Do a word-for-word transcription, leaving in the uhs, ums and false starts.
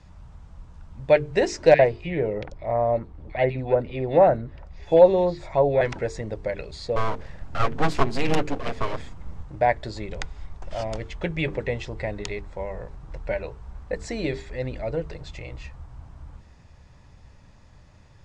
But this guy here, um, I D one A one, follows how I'm pressing the pedals. So uh, it goes from zero to F F, back to zero, uh, which could be a potential candidate for the pedal. Let's see if any other things change.